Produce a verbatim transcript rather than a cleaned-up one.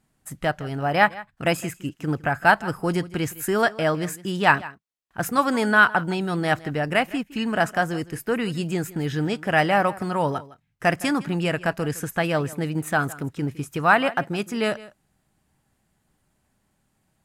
пятого января в российский кинопрокат выходит «Присцилла, Элвис и я». Основанный на одноименной автобиографии, фильм рассказывает историю единственной жены короля рок-н-ролла. Картину, премьера которой состоялась на Венецианском кинофестивале, отметили